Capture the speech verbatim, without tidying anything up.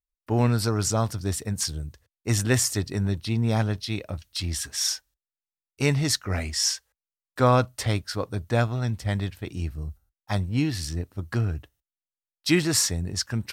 born as a result of this incident, is listed in the genealogy of Jesus. In his grace, God takes what the devil intended for evil and uses it for good. Judah's sin is controlled